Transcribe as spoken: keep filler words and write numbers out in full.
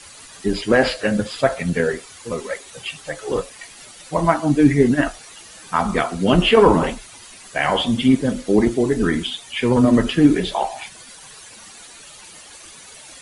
is less than the secondary flow rate. Let's just take a look. What am I going to do here now? I've got one chiller ring, one thousand G F M, forty-four degrees. Chiller number two is off.